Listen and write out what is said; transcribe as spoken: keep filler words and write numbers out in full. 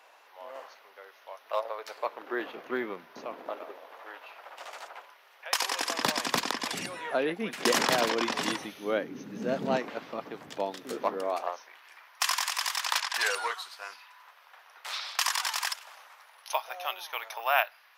Marcus can go fuck. Oh, in the fucking bridge, the three of them. Under the bridge. I don't even get how what his music works. Is that like a fucking bong for your eyes? Yeah, it works the same. Fuck, that cunt just got a collat.